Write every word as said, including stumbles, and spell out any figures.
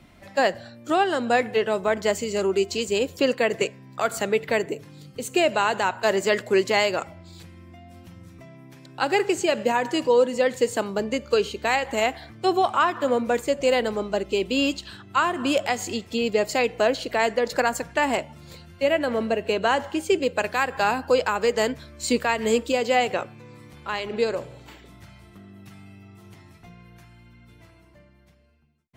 कर roll number, date of birth जैसी जरूरी चीजें फिल कर दे और सबमिट कर दे। इसके बाद आपका रिजल्ट खुल जाएगा। अगर किसी अभ्यर्थी को रिजल्ट से संबंधित कोई शिकायत है तो वो आठ नवंबर से तेरह नवंबर के बीच आर बी एस ई की वेबसाइट पर शिकायत दर्ज करा सकता है। तेरह नवंबर के बाद किसी भी प्रकार का कोई आवेदन स्वीकार नहीं किया जाएगा। I N bureau.